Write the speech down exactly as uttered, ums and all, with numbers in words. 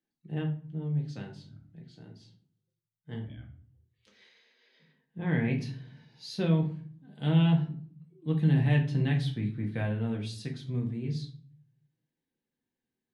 Yeah, no, makes sense. Makes sense. Yeah. Yeah. All right. So, uh, looking ahead to next week, we've got another six movies.